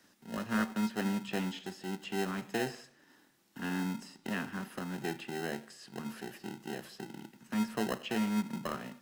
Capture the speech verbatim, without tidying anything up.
what happens when you change the C G like this. And yeah, have fun with your T-Rex one fifty D F C. Thanks for watching, bye.